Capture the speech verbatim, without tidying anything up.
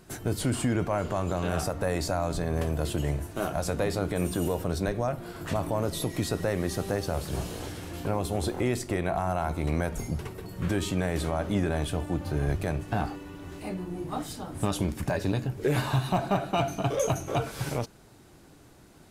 Dat zure panggang en satésaus en, en dat soort dingen. Ja. Ja, satésaus ken je natuurlijk wel van de snackbar, maar gewoon het stokje saté met satésaus erin. En dat was onze eerste keer in aanraking met de Chinezen waar iedereen zo goed uh, kent. Ja. En hoe was dat? Dat was een partijtje lekker. Ja.